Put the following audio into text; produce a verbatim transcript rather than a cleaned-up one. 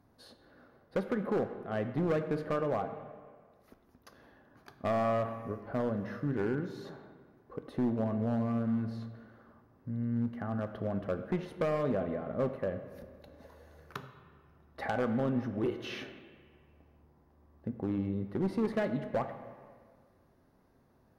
So that's pretty cool. I do like this card a lot. Uh, repel intruders. Put two one ones. Mm, counter up to one target creature spell. Yada yada. Okay. Tattermunge Witch. I think we did we see this guy each block?